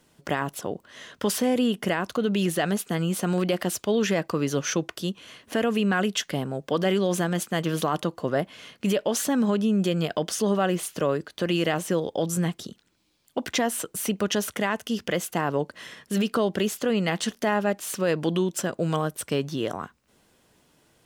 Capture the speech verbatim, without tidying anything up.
prácou. Po sérii krátkodobých zamestnaní sa mu vďaka spolužiakovi zo Šupky, Ferovi Maličkému, podarilo zamestnať v Zlatokove, kde osem hodín denne obsluhovali stroj, ktorý razil odznaky. Občas si počas krátkych prestávok zvykol pri stroji načrtávať svoje budúce umelecké diela.